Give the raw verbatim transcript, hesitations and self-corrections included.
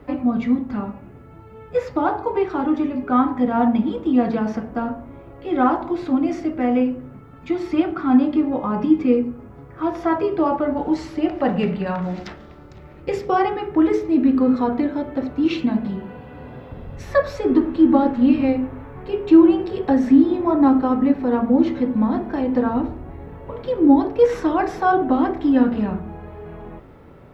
मौजूद था। इस बात को बेखारुज इम्कान करार नहीं दिया जा सकता कि रात को सोने से पहले जो सेब खाने के वो आदी थे, हादसाती तौर पर वो उस सेब पर गिर गया हो। इस बारे में पुलिस ने भी कोई खातिर खा तफ्तीश न की। सबसे दुख की बात यह है कि ट्यूरिंग की अजीम और नाकाबिले फरामोश खिदमात का एतराफ़ उनकी मौत के साठ साल बाद किया गया।